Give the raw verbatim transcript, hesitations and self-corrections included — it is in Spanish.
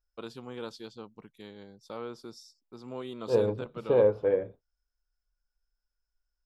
pareció muy gracioso porque, ¿sabes? Es, es muy Sí, inocente, sí, pero sí.